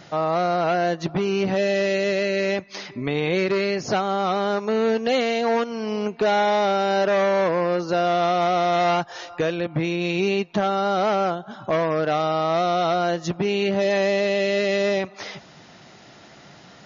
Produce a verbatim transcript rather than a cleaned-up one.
आज भी है मेरे सामने उनका रोज़ा, कल भी था और आज भी है।